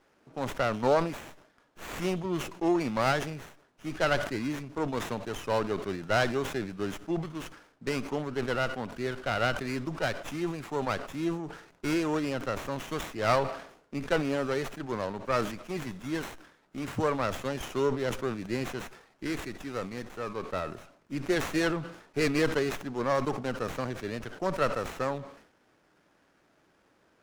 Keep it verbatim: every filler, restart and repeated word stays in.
constar nomes, símbolos ou imagens que caracterizem promoção pessoal de autoridade ou servidores públicos, bem como deverá conter caráter educativo, informativo e orientação social, encaminhando a esse tribunal, no prazo de quinze dias, informações sobre as providências efetivamente adotadas. E terceiro, remeta a esse tribunal a documentação referente à contratação